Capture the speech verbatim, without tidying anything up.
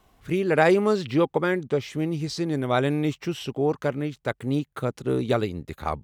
Free لڑایہِ منٛز جیو کمائٹ دۄشوٕنی حصہٕ نِنہٕ والٮ۪ن نِش چھُ سکور کرنٕچ تکنیک خٲطرٕ یَلہٕ انتخاب۔